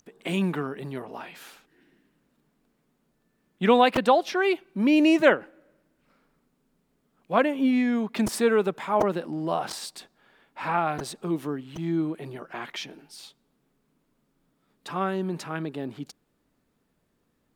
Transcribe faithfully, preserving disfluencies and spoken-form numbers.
the anger in your life. You don't like adultery? Me neither. Why don't you consider the power that lust has over you and your actions? Time and time again, he